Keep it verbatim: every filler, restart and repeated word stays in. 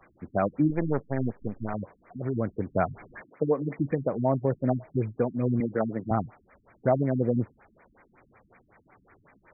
can tell. Even your parents can tell. Everyone can tell. So what makes you think that law enforcement officers don't know when you're driving home? Driving under the